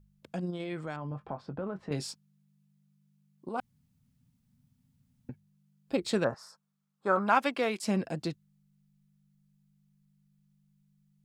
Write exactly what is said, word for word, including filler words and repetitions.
a new realm of possibilities. Like, picture this. You're navigating a di-